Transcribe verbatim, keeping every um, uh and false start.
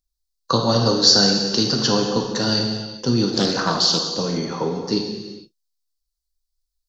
各位老細記得再仆街都要對下屬待遇好啲